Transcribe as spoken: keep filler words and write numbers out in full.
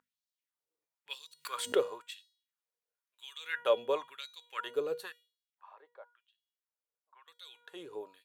ବହୁତ କଷ୍ଟ ହଉଛି। ଗୋଡ଼ରେ ଡମ୍ବଲ ଗୁଡ଼ାକ ପଡ଼ିଗଲା ଯେ ଭାରି କାଟୁଛି। ଗୋଡ଼ଟା ଉଠେଇ ହଉନି।